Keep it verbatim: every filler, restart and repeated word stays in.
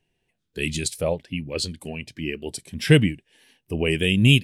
They just felt he wasn't going to be able to contribute the way they needed.